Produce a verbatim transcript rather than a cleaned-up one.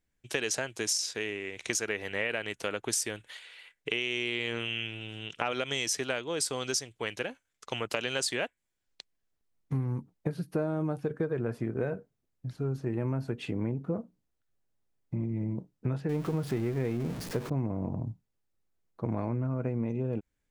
interesantes eh, que se regeneran y toda la cuestión. Em, háblame de ese lago, ¿eso dónde se encuentra? Como tal en la ciudad. Mm, eso está más cerca de la ciudad. Eso se llama Xochimilco. Eh, no sé bien cómo se llega ahí. Está como, como a una hora y media de la